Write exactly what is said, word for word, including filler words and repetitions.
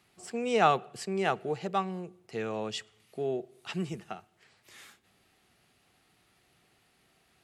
승리하고, 승리하고 해방되어 싶고 합니다.